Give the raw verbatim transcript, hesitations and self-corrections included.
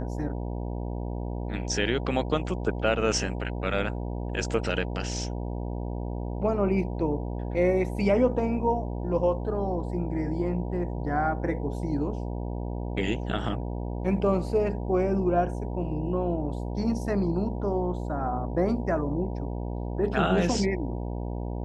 hacer. ¿En serio? ¿Cómo cuánto te tardas en preparar estas arepas? Bueno, listo. Eh, si ya yo tengo los otros ingredientes ya precocidos, Ok, ajá. entonces puede durarse como unos quince minutos a veinte a lo mucho. De hecho, Ah, incluso es, menos.